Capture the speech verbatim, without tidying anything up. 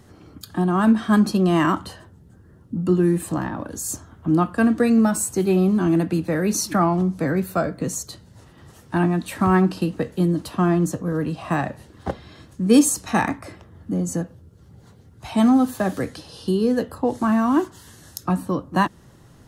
and I'm hunting out blue flowers. I'm not going to bring mustard in. I'm going to be very strong, very focused, and I'm going to try and keep it in the tones that we already have. This pack, there's a panel of fabric here that caught my eye. I thought that